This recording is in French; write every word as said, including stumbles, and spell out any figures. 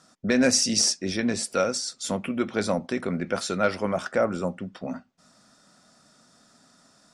Bénassis et Genestas sont tous deux présentés comme des personnages remarquables en tout point.